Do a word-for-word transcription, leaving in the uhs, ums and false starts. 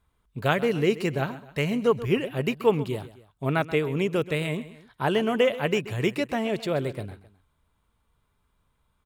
Guard ᱮ ᱞᱟᱹᱭ ᱠᱮᱫᱟ, ᱛᱮᱦᱮᱧ ᱫᱚ ᱵᱷᱤᱲ ᱟᱹᱰᱤ ᱠᱚᱢ ᱜᱮᱭᱟ, ᱚᱱᱟᱛᱮ ᱩᱱᱤ ᱫᱚ ᱛᱮᱦᱮᱧ ᱟᱞᱮ ᱱᱚᱸᱰᱮ ᱟᱹᱰᱤ ᱜᱷᱟᱹᱲᱤᱠ ᱮ ᱛᱟᱦᱮᱸ ᱚᱪᱚ ᱟᱞᱮ ᱠᱟᱱᱟ ᱾